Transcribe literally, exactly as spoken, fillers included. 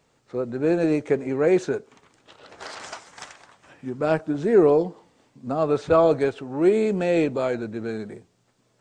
so that divinity can erase it. You're back to zero. Now the cell gets remade by the divinity.